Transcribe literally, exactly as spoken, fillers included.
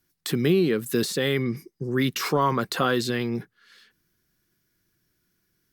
to me, of the same re-traumatizing